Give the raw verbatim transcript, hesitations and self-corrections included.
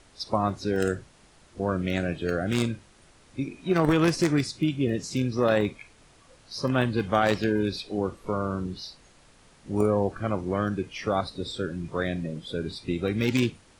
sponsor or a manager. I mean, you know, realistically speaking, it seems like sometimes advisors or firms will kind of learn to trust a certain brand name, so to speak. Like maybe